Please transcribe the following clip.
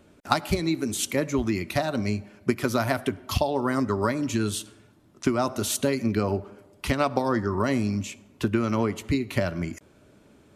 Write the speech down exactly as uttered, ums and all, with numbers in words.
I can't even schedule the academy because I have to call around to ranges throughout the state and go, can I borrow your range to do an O H P academy?